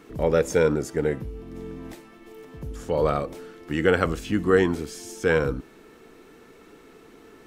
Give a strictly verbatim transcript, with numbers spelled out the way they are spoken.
all that sand is gonna fall out. But you're gonna have a few grains of sand